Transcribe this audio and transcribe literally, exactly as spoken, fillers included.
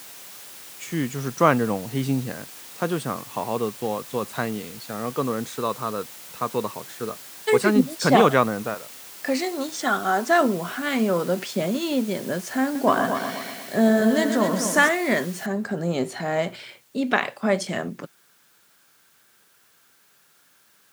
去就是赚这种黑心钱，他就想好好的做做餐饮，想让更多人吃到他的他做的好吃的。我相信肯定有这样的人在的。可是你想啊，在武汉有的便宜一点的餐馆，嗯、呃，那种三人餐可能也才一百块钱不。